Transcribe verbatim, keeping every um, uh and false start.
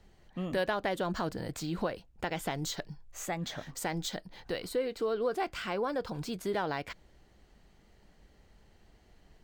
得到带状疱疹的机会大概三成，三成，三成。对，所以说如果在台湾的统计资料来看，